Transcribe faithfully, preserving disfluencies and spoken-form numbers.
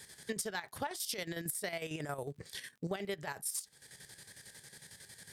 into that question and say, you know, when did that